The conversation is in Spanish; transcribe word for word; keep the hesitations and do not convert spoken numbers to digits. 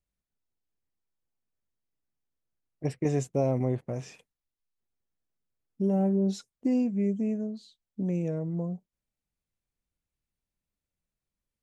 Es que se está muy fácil. Labios divididos, mi amor.